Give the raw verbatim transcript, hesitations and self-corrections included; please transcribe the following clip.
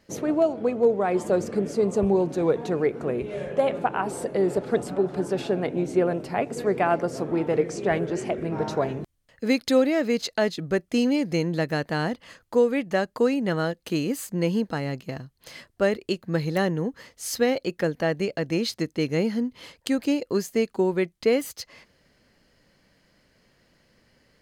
So we will we will raise those concerns and we'll do it directly. That for us is a principled position that New Zealand takes regardless of where that exchange is happening between. Victoria ਵਿੱਚ ਅੱਜ ਬੱਤੀਵੇਂ ਦਿਨ ਲਗਾਤਾਰ Covid ਦਾ ਕੋਈ ਨਵਾਂ case ਨਹੀਂ ਪਾਇਆ ਗਿਆ, ਪਰ ਇੱਕ ਮਹਿਲਾ ਨੂੰ ਸਵੈ ਇਕੱਲਤਾ ਦੇ ਆਦੇਸ਼ ਦਿੱਤੇ ਗਏ ਹਨ ਕਿਉਂਕਿ ਉਸਦੇ ਕੋਵਿਡ ਟੈਸਟ